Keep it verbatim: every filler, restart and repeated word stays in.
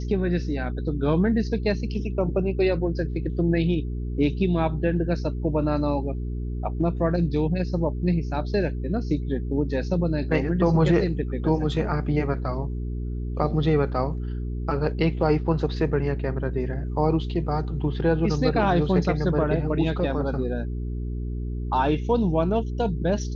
इसकी वजह से यहाँ पे तो गवर्नमेंट इस पे कैसे किसी कंपनी को या बोल सकती है कि तुम नहीं, एक ही मापदंड का सबको बनाना होगा। अपना प्रोडक्ट जो है सब अपने हिसाब से रखते हैं ना सीक्रेट, तो वो जैसा बनाए नहीं गवर्नमेंट तो इसको मुझे कैसे इंटरप्रेट कर तो मुझे सकती है। आप ये बताओ, तो आप मुझे ये बताओ, अगर एक तो आईफोन सबसे बढ़िया कैमरा दे रहा है और उसके बाद दूसरा जो किसने नंबर, कहा जो आईफोन सेकंड सबसे नंबर बड़ा पे है, बढ़िया उसका कौन कैमरा सा? दे रहा है? IPhone one of the best